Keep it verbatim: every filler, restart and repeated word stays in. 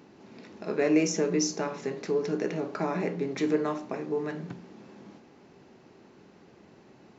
A valet service staff then told her that her car had been driven off by a woman